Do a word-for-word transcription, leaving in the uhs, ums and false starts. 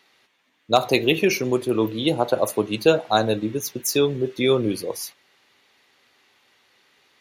Nach der griechischen Mythologie hatte Aphrodite eine Liebesbeziehung mit Dionysos.